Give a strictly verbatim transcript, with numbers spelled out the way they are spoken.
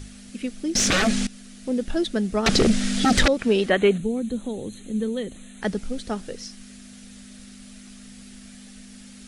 If you please, sir, when the postman brought it, he told me that they'd bored the holes in the lid at the post office.